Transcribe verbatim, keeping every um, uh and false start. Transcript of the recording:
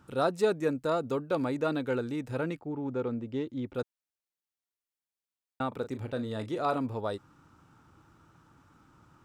ರಾಜ್ಯಾದ್ಯಂತ ದೊಡ್ಡ ಮೈದಾನಗಳಲ್ಲಿ ಧರಣಿ ಕೂರುವುದರೊಂದಿಗೆ ಈ ಪ್ರತಿಭಟನೆಯಾಗಿ ಆರಂಭವಾಯಿತು.